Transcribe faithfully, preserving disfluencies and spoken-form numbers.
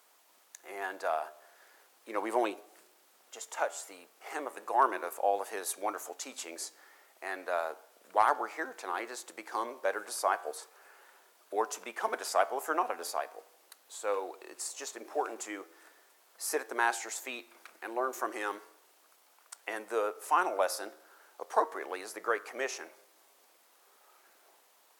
And, uh, you know, we've only just touched the hem of the garment of all of his wonderful teachings. And uh, why we're here tonight is to become better disciples, or to become a disciple if you're not a disciple. So it's just important to sit at the Master's feet and learn from him. And the final lesson, appropriately, is the Great Commission.